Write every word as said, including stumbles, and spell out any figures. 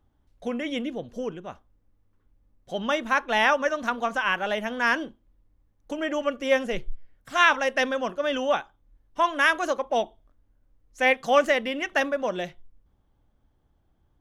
คุณได้ยินที่ผมพูดหรือเปล่าผมไม่พักแล้วไม่ต้องทำความสะอาดอะไรทั้งนั้นคุณไปดูบนเตียงสิคราบอะไรเต็มไปหมดก็ไม่รู้อ่ะห้องน้ำก็สกปรกเศษโคลนเศษดินนี่เต็มไปหมดเลย